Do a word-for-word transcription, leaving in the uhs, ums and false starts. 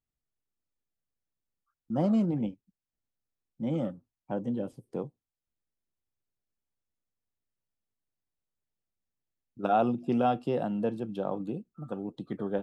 नहीं नहीं नहीं नहीं, नहीं है, हर दिन जा सकते हो। लाल किला के अंदर जब जाओगे, मतलब वो टिकट वगैरह